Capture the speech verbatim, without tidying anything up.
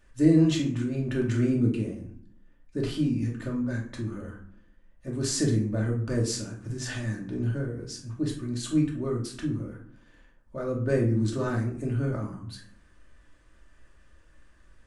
Then she dreamed her dream again, that he had come back to her, and was sitting by her bedside with his hand in hers and whispering sweet words to her, while a baby was lying in her arms.